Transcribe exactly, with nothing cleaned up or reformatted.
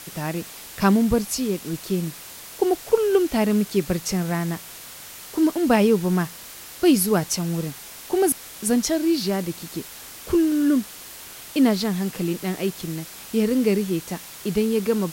tare kamun barci ya ɗauke ni, kuma kullum tare muke barcin rana, kuma in ba yau ba ma bai zuwa can wurin. Kuma zancen rijiya da kike kullum ina jan hankalin ɗan aikin nan ya ringa rihe ta idan ya gama